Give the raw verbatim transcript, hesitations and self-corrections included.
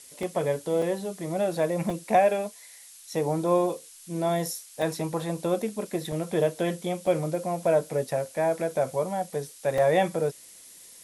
que pagar todo eso. Primero, sale muy caro. Segundo, no es al cien por ciento útil, porque si uno tuviera todo el tiempo del mundo como para aprovechar cada plataforma, pues estaría bien, pero